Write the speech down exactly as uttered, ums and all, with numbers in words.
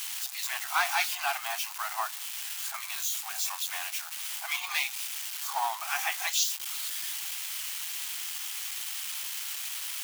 Excuse me, Andrew. I, I cannot imagine Bret Hart coming in as Lance Storm's manager. I mean, he may call him, but I, I, I just...